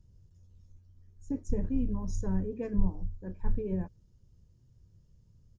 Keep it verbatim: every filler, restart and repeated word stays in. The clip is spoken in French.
Cette série lança également la carrière.